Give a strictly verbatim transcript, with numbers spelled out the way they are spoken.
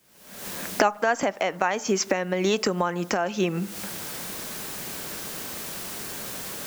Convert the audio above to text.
Doctors have advised his family to monitor him.